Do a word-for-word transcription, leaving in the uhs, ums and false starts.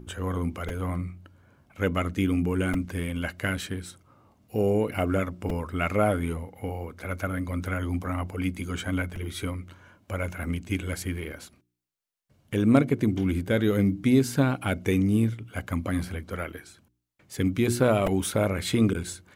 llevar de un paredón, repartir un volante en las calles o hablar por la radio o tratar de encontrar algún programa político ya en la televisión para transmitir las ideas. El marketing publicitario empieza a teñir las campañas electorales. Se empieza a usar jingles